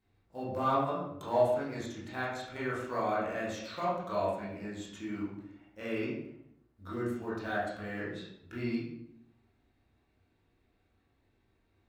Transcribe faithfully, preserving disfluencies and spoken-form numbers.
Obama golfing is to taxpayer fraud as Trump golfing is to A, good for taxpayers, B,